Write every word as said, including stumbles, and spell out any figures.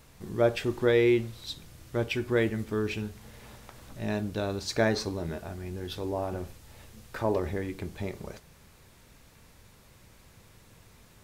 retrogrades, retrograde inversion, and uh, the sky's the limit. I mean, there's a lot of color here you can paint with.